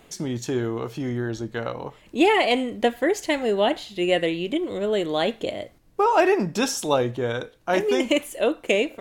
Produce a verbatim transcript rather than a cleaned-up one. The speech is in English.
me to a few years ago. Yeah, and the first time we watched it together, you didn't really like it. Well, I didn't dislike it. I, I mean, think it's okay